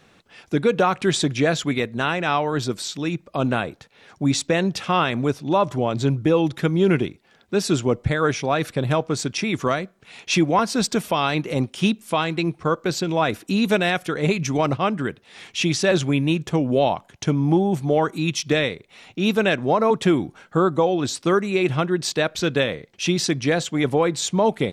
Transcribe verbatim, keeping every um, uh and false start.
The Good Doctor suggests we get nine hours of sleep a night. We spend time with loved ones and build community. This is what Parish Life can help us achieve, right? She wants us to find and keep finding purpose in life, even after age one hundred. She says we need to walk, to move more each day. Even at one oh two, her goal is thirty-eight hundred steps a day. She suggests we avoid smoking